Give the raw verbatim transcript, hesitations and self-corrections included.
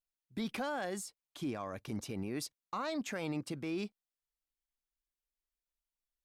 Because, Kiara continues, I'm training to be